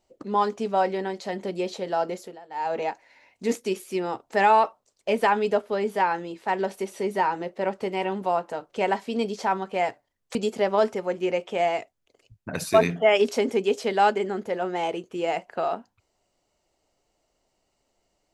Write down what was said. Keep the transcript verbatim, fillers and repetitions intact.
Molti vogliono il centodieci e lode sulla laurea. Giustissimo, però esami dopo esami, fare lo stesso esame per ottenere un voto, che alla fine diciamo che più di tre volte vuol dire che Eh sì, forse il centodieci e lode non te lo meriti, ecco.